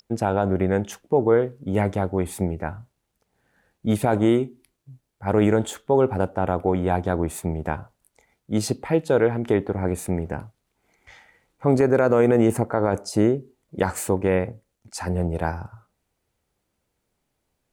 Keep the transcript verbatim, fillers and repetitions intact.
자가 누리는 축복을 이야기하고 있습니다. 이삭이 바로 이런 축복을 받았다라고 이야기하고 있습니다. 이십팔 절을 함께 읽도록 하겠습니다. 형제들아 너희는 이삭과 같이 약속의 자녀니라.